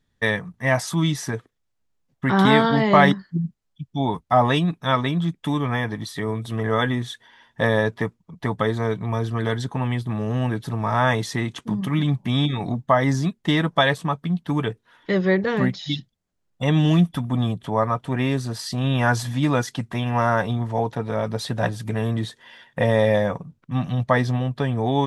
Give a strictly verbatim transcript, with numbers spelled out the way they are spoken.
É, é a Suíça, porque Ah, o país, é. tipo, além, além de tudo, né, deve ser um dos melhores, é, ter, ter o país, é, uma das melhores economias do mundo e tudo mais, ser, tipo, tudo Uhum. limpinho, o país inteiro parece uma pintura, É verdade. porque é muito bonito, a natureza, assim, as vilas que tem lá em volta da- das cidades grandes, é um, um país montanhoso,